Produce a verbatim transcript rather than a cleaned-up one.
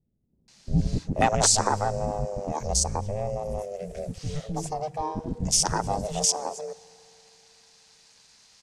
لا من الصحافة احنا الصحفيين الصحافة الصحافة